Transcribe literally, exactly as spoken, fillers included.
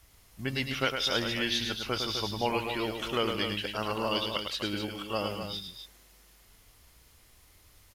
Minipreps are used in the process of molecular cloning to analyze bacterial clones.